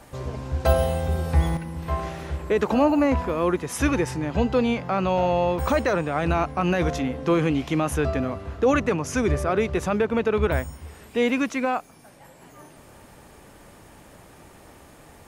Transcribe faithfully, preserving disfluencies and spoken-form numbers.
えーと駒込駅から降りてすぐですね、本当に、あのー、書いてあるんで、案内口にどういうふうに行きますっていうのは。で降りてもすぐです。歩いてさんびゃくメートルぐらいで、入り口が